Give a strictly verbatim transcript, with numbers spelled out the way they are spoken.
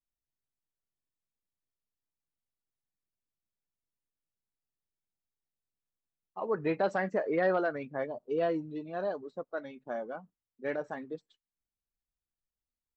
हाँ वो data science या एआई वाला नहीं खाएगा, एआई इंजीनियर है वो सबका नहीं खाएगा, डेटा साइंटिस्ट।